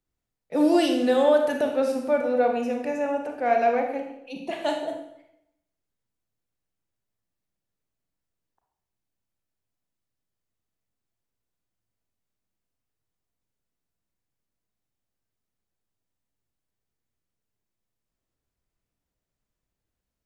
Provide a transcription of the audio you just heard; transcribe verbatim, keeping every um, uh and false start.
Uy, no, te tocó súper duro. A mí siempre se me tocaba el agua calientita.